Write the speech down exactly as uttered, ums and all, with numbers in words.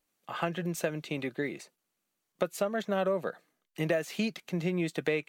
one hundred seventeen degrees. But summer's not over, and as heat continues to bake